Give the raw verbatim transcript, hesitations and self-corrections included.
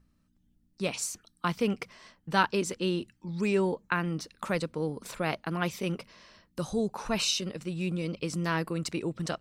Yes, I think that is a real and credible threat. And I think the whole question of the union is now going to be opened up